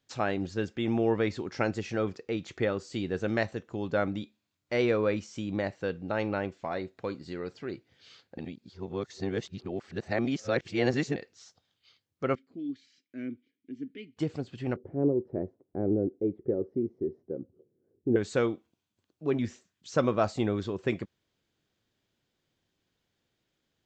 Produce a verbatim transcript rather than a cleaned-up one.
times there's been more of a sort of transition over to H P L C. There's a method called um, the A O A C method nine ninety-five point zero three. And it works in universities north of the Thames, slightly in units. But of course, um, there's a big difference between a panel test and an H P L C system. You know, so when you, th- some of us, you know, sort of think